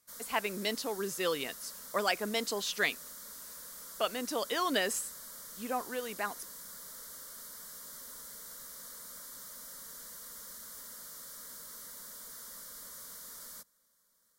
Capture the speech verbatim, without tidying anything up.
as having mental resilience or like a mental strength. But mental illness, you don't really bounce.